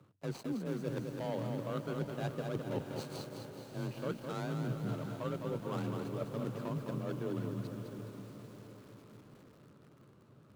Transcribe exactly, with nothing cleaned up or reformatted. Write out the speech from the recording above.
As soon as it had fallen, Arthur attacked it like locusts. In a short time, not a particle of lime was left on the trunk and larger limbs.